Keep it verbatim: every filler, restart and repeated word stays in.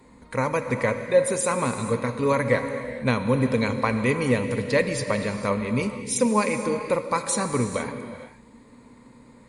kerabat dekat, dan sesama anggota keluarga. Namun di tengah pandemi yang terjadi sepanjang tahun ini, semua itu terpaksa berubah.